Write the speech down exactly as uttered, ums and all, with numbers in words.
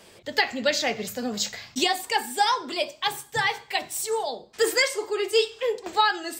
Да так, небольшая перестановочка. Я сказал, блядь, оставь котел! Ты знаешь, сколько у людей ванны